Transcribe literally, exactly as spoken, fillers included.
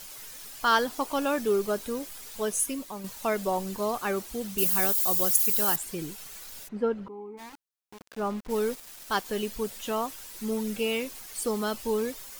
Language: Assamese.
পালসকলৰ দুৰ্গটো পশ্চিম অংশৰ বংগ আৰু পূব বিহাৰত অৱস্থিত আছিল, য'ত গৌড়, বিক্ৰমপুৰ, পাটলিপুত্ৰ, মুংগেৰ, সোমাপুৰ,